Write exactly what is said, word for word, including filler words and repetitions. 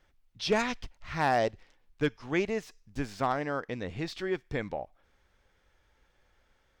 Jack had the greatest designer in the history of pinball.